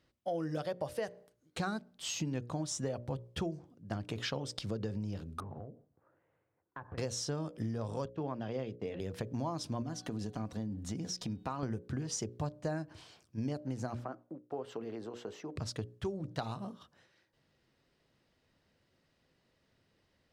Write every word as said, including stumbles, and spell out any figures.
on ne l'aurait pas fait. Quand tu ne considères pas tôt dans quelque chose qui va devenir gros, après ça, le retour en arrière est terrible. Fait que moi, en ce moment, ce que vous êtes en train de dire, ce qui me parle le plus, c'est pas tant mettre mes enfants ou pas sur les réseaux sociaux, parce que tôt ou tard,